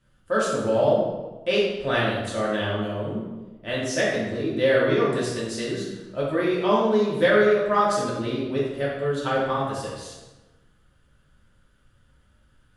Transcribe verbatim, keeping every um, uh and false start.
First of all, eight planets are now known, and secondly, their real distances agree only very approximately with Kepler's hypothesis.